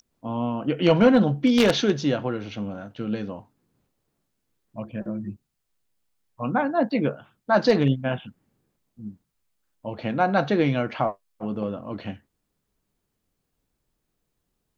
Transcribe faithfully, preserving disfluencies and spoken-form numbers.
哦，有有没有那种毕业设计啊，或者是什么的，就是那种？OK OK。哦，那那这个那这个应该是，嗯，OK，那那这个应该是差不多的。OK。